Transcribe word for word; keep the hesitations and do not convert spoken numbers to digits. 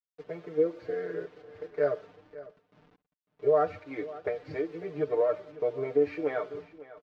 Você tem que ver o que você, você quer. Eu acho que tem que ser dividido, lógico, todo o investimento.